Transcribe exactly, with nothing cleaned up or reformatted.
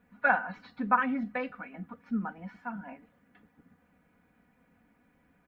first to buy his bakery and put some money aside.